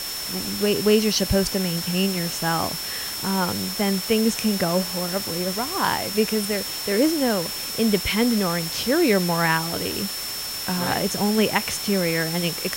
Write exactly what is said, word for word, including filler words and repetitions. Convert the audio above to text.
ways you're supposed to maintain yourself, um, then things can go horribly awry, because there there is no independent or interior morality. Uh, right. It's only exterior and ex-